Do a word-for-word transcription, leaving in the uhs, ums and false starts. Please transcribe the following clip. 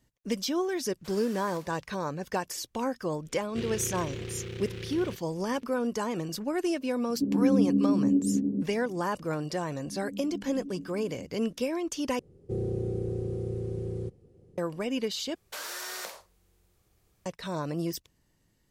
The jewelers at Blue Nile dot com have got sparkle down to a science with beautiful lab-grown diamonds worthy of your most brilliant moments. Their lab-grown diamonds are independently graded and guaranteed they're ready to ship dot com and use